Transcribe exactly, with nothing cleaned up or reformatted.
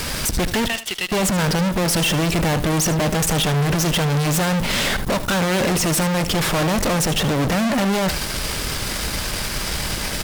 سپهر از مردان بازداشت‌شده که در دو روز بعد از تجمع روز جهانی زن با قرار التزام و کفالت آزاد شده بودند، علی